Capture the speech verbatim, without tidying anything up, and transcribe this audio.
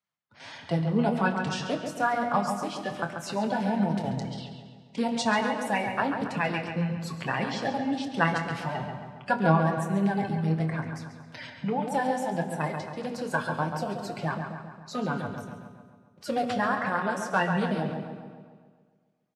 Der nun erfolgte Schritt sei aus Sicht der Fraktion daher notwendig. Die Entscheidung sei allen Beteiligten zugleich, aber nicht leicht gefallen, gab Lorenzen in einer E-Mail bekannt. Nun sei es an der Zeit, wieder zur Sacharbeit zurückzukehren, so Lorenzen. Zum Eklat kam es, weil Miriam